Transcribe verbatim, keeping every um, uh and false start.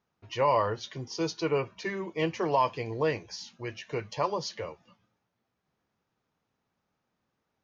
Jars consisted of two interlocking links which could telescope.